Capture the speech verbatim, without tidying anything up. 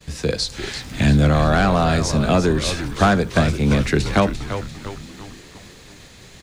with this, and that our allies and others' private banking interests help